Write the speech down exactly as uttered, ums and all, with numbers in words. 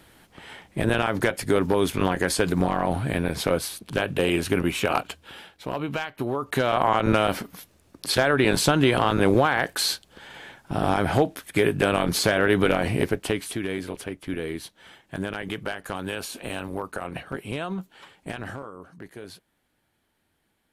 And then I've got to go to Bozeman, like I said, tomorrow, and so it's, that day is going to be shot. So I'll be back to work uh, on uh, Saturday and Sunday on the wax. Uh, I hope to get it done on Saturday, but I, if it takes two days, it'll take two days. And then I get back on this and work on her, him and her, because